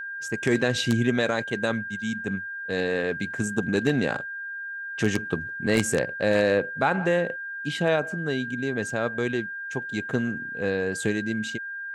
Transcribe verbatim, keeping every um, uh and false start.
İşte köyden şehri merak eden biriydim. Ee, bir kızdım dedin ya. Çocuktum. Neyse. Ee, ben de iş hayatımla ilgili mesela böyle çok yakın e, söylediğim bir şey